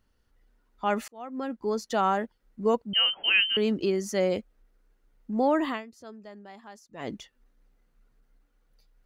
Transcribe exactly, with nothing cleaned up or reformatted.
Her former co-star Gokul is uh, more handsome than my husband.